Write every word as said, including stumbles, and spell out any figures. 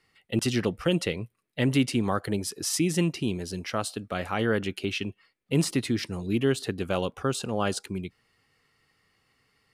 and digital printing, M D T Marketing's seasoned team is entrusted by higher education institutional leaders to develop personalized communication